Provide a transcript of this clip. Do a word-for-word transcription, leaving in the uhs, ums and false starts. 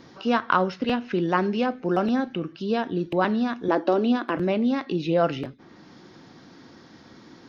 Eslovàquia, Àustria, Finlàndia, Polònia, Turquia, Lituània, Letònia, Armènia i Geòrgia.